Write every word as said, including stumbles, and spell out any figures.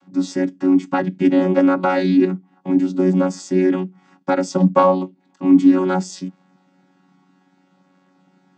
Do sertão de Paripiranga, na Bahia, onde os dois nasceram, para São Paulo, onde eu nasci.